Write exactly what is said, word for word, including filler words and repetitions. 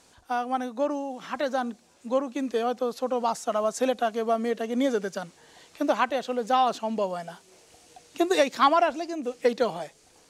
মানে গরু হাটে যান গরু কিনতে, হয়তো ছোট বাচ্চাটা বা ছেলেটাকে বা মেয়েটাকে নিয়ে যেতে চান, কিন্তু হাটে আসলে যাওয়া সম্ভব হয় না। কিন্তু এই খামার আসলে কিন্তু এইটা হয়,